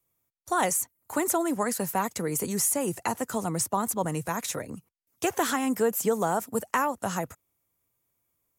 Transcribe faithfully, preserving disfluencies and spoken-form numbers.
Plus, Quince only works with factories that use safe, ethical, and responsible manufacturing. Get the high-end goods you'll love without the high price.